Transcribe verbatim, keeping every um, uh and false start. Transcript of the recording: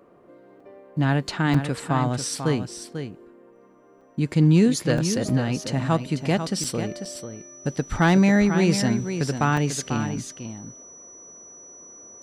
not a time not to a fall time asleep. To fall asleep. You can use you can this use at night to help night you, to get, help to you get to sleep, but the primary, but the primary reason, reason for the body, for the body scan, scan